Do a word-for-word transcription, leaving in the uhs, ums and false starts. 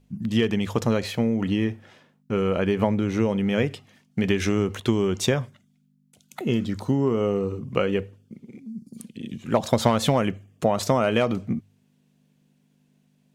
liés à des microtransactions ou liés euh, à des ventes de jeux en numérique, mais des jeux plutôt euh, tiers. Et du coup, euh, bah, y a... leur transformation, elle est, pour l'instant, elle a l'air de